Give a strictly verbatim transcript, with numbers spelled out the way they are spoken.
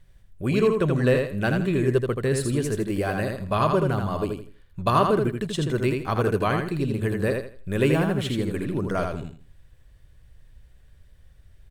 உயிரோட்டமுள்ள, நன்கு எழுதப்பட்ட சுயசரிதையான பாபர்நாமாவை பாபர் விட்டுச் சென்றதே அவரது வாழ்க்கையில் நிகழ்ந்த நிலையான விஷயங்களில் ஒன்றாகும்.